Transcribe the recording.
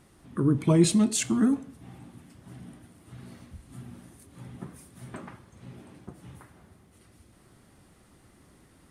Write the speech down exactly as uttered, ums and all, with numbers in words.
a replacement screw.